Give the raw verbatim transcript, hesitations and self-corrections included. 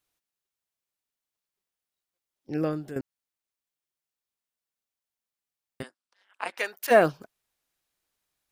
London. I can tell.